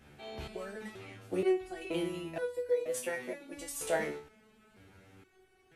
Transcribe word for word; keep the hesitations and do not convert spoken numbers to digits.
Word. We didn't play any of the greatest record. We just started